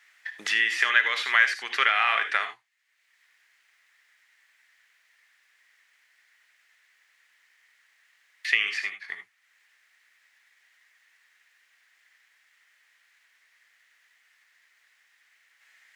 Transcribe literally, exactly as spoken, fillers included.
de ser um negócio mais cultural e tal. Sim, sim, sim.